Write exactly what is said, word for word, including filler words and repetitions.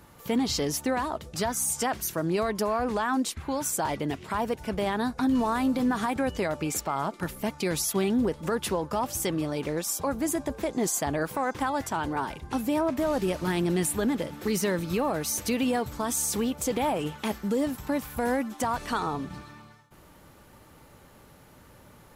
Finishes throughout. Just steps from your door, lounge poolside in a private cabana, unwind in the hydrotherapy spa, perfect your swing with virtual golf simulators, or visit the fitness center for a Peloton ride. Availability at Langham is limited. Reserve your Studio Plus suite today at live preferred dot com.